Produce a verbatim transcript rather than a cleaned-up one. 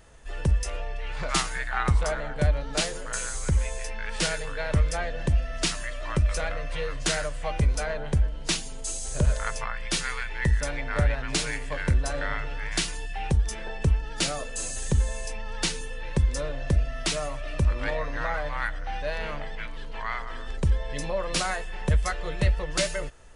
Silent got a lighter. Silent got a lighter. Silent just got a fucking lighter. Silent got a new fucking lighter. Yo, look, yo, immortalized. Damn, immortalized. If I could live forever.